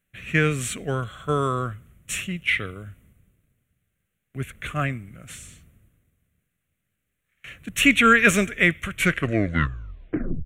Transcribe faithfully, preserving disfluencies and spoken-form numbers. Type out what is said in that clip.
his or her teacher with kindness. The teacher isn't a particularly